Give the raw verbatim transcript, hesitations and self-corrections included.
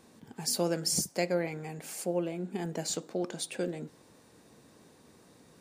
I saw them staggering and falling and their supporters turning.